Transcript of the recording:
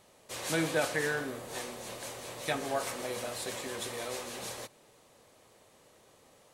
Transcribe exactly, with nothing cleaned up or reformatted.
moved up here and, and come to work for me about six years ago. And